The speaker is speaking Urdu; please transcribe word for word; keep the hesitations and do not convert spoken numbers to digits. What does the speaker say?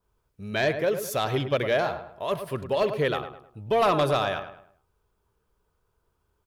میں کل ساحل پر گیا اور فٹ بال کھیلا۔ بڑا مزہ آیا۔